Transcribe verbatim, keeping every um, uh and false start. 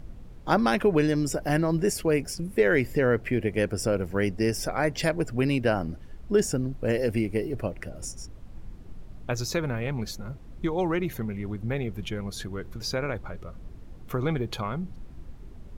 I'm Michael Williams, and on this week's very therapeutic episode of Read This, I chat with Winnie Dunn. Listen wherever you get your podcasts. As a seven a m listener, you're already familiar with many of the journalists who work for the Saturday paper. For a limited time,